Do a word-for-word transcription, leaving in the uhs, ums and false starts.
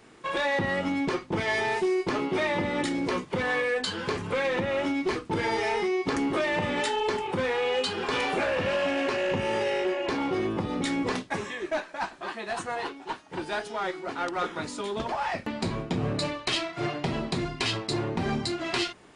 Okay, that's not it. Because that's why I, I rock my solo. What?